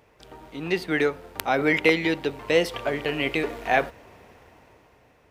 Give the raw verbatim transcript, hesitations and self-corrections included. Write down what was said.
In this video, I will tell you the best alternative app